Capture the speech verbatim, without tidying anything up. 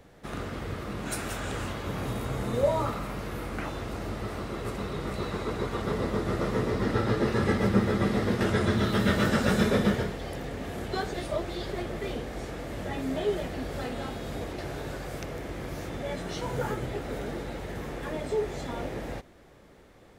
There's chocolate and pickles, and there's also